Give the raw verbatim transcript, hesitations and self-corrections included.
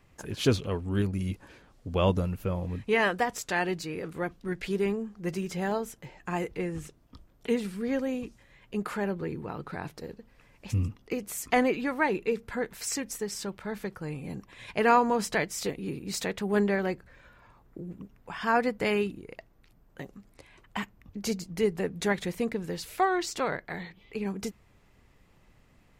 It's just a really well done film. Yeah, that strategy of re- repeating the details I, is is really incredibly well crafted. It, mm. It's and it, you're right. It per- suits this so perfectly, and it almost starts to you, you start to wonder like, how did they? Like, did did the director think of this first, or, or you know did?